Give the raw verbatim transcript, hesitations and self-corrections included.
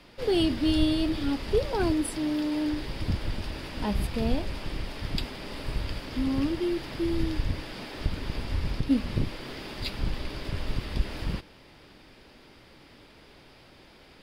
Baby, happy monsoon. আজকে